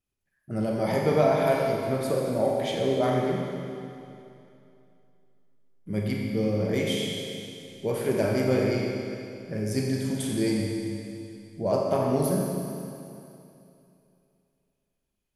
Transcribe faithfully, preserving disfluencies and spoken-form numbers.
انا لما احب بقى احرق وفي نفس الوقت ما اعكش قوي بعمل ايه؟ بجيب آه، عيش وافرد عليه بقى ايه، آه، زبدة فول سوداني، واقطع موزة.